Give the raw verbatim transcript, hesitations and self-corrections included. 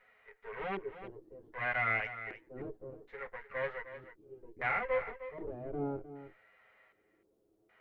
era interessato, c'era qualcosa di legale oppure era